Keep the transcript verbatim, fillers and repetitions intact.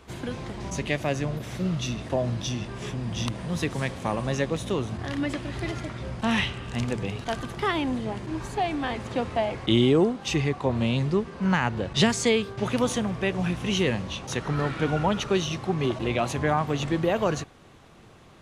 Fruta. Você quer fazer um fundi, fondue, fundi. Não sei como é que fala, mas é gostoso. Ah, mas eu prefiro esse aqui. Ai, ainda bem. Tá tudo caindo já. Não sei mais o que eu pego. Eu te recomendo nada. Já sei. Por que você não pega um refrigerante? Você comeu, pegou um monte de coisa de comer. Legal você pegar uma coisa de beber agora. Você...